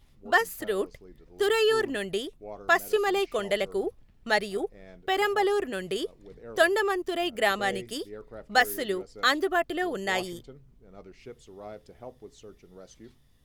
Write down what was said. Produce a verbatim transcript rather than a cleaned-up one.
Bus route Thuraiyur నుండి పచ్చిమలై కొండలకు మరియు పెరంబలూర్ నుండి తొండమన్తురై గ్రామానికి బస్సులు అందుబాటులో ఉన్నాయి.